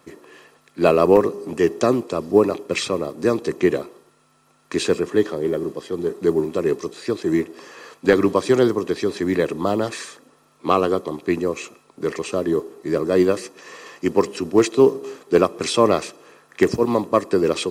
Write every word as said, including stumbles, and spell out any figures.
la labor de tantas buenas personas de Antequera que se reflejan en la agrupación de, de voluntarios de protección civil, de agrupaciones de protección civil hermanas, Málaga, Campiños, del Rosario y de Algaidas, y por supuesto de las personas que forman parte de la sociedad